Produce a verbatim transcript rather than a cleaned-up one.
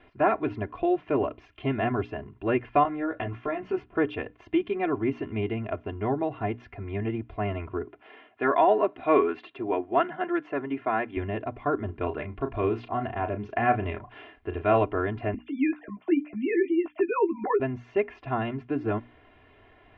That was Nicole Phillips, Kim Emerson, Blake Thomyer, and Francis Pritchett speaking at a recent meeting of the Normal Heights Community Planning Group. They're all opposed to a one hundred seventy-five unit apartment building proposed on Adams Avenue. The developer intends to use complete communities to build more than six times the zone.